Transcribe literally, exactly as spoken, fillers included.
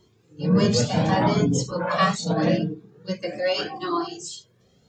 in which the heavens will pass away with a great noise,